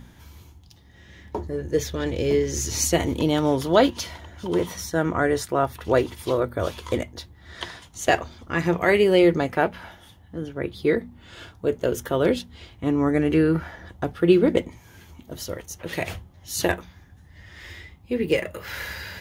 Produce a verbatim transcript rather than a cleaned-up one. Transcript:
So this one is Satin Enamels White with some Artist Loft White Flow Acrylic in it. So I have already layered my cup, is right here, with those colors, and we're gonna do a pretty ribbon of sorts. Okay, so here we go.